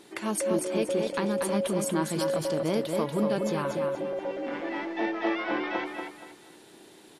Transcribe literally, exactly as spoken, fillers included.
Carsten täglich einer Zeitungsnachricht aus der Welt vor hundert Jahren.